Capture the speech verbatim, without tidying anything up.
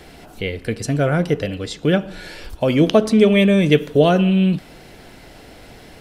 예, 그렇게 생각을 하게 되는 것이고요. 어, 요 같은 경우에는 이제 보안